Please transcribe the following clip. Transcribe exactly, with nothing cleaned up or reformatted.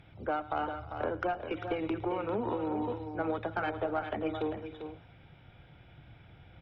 gaafa gaaffiif deebii goonu namoota kanatti gabaasaniitu.